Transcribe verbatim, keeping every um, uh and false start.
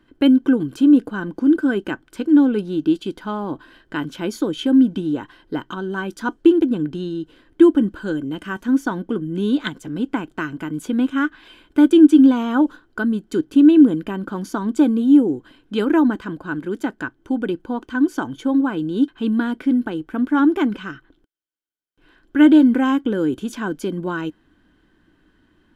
เป็นกลุ่มที่มีความคุ้นเคยกับเทคโนโลยีดิจิทัลการใช้โซเชียลมีเดียและออนไลน์ช้อปปิ้งเป็นอย่างดีดูเผินๆนะคะทั้งสองกลุ่มนี้อาจจะไม่แตกต่างกันใช่ไหมคะแต่จริงๆแล้วก็มีจุดที่ไม่เหมือนกันของสองเจนนี้อยู่เดี๋ยวเรามาทำความรู้จักกับผู้บริโภคทั้งสองช่วงวัยนี้ให้มากขึ้นไปพร้อมๆกันค่ะประเด็นแรกเลยที่ชาว Gen Y